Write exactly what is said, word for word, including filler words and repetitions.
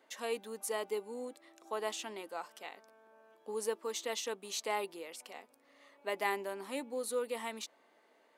چای دود زده بود خودش را نگاه کرد. قوز پشتش را بیشتر گرد کرد و دندانهای بزرگ همیشه